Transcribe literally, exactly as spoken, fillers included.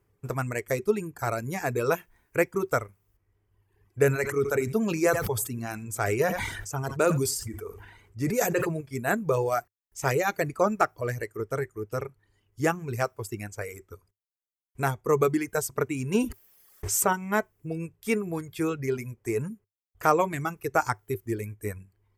teman mereka itu lingkarannya adalah rekruter. Dan rekruter itu ngelihat postingan saya sangat bagus gitu. Jadi ada kemungkinan bahwa saya akan dikontak oleh rekruter-rekruter yang melihat postingan saya itu. Nah, probabilitas seperti ini sangat mungkin muncul di LinkedIn kalau memang kita aktif di LinkedIn.